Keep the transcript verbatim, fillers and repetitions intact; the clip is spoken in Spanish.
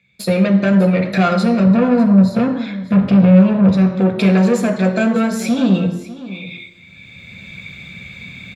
Estoy inventando mercados en otro monstruo, porque le digo, o sea, ¿por qué las está tratando así?